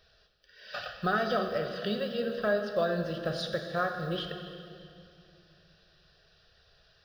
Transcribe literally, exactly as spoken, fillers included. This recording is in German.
Maja und Elfriede jedenfalls wollen sich das Spektakel nicht